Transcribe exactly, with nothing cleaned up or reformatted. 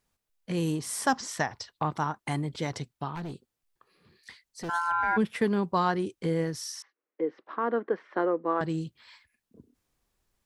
a subset of our energetic body. So emotional body is is part of the subtle body,